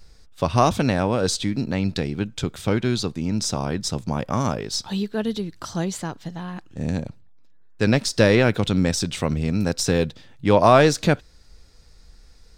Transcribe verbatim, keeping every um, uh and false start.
For half an hour, a student named David took photos of the insides of my eyes. Oh, you got to do close-up for that. Yeah. The next day, I got a message from him that said, "Your eyes kept..."